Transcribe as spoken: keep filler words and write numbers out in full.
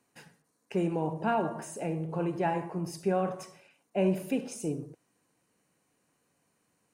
Che mo paucs ein colligiai cun Spiord ei fetg semp.